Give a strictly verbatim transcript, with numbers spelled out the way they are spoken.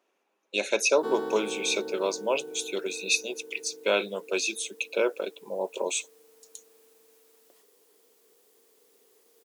Я хотел бы, пользуясь этой возможностью, разъяснить принципиальную позицию Китая по этому вопросу.